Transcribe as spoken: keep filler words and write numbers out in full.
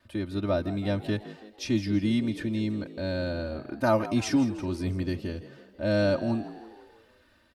توی اپیزود بعدی میگم که چه جوری میتونیم، در واقع ایشون توضیح میده که اون